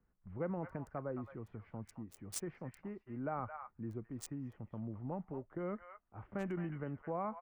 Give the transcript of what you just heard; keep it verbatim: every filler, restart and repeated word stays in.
vraiment en train de travailler sur ce chantier, sur ces chantiers, et là, les E P C I sont en mouvement pour que, à fin deux mille vingt-trois,